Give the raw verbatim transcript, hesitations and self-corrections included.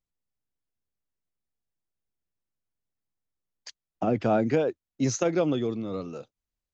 Ha kanka Instagram'da gördün herhalde.